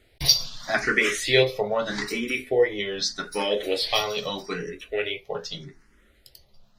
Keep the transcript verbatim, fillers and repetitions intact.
After being sealed for more than eighty-four years, the vault was finally opened in twenty fourteen.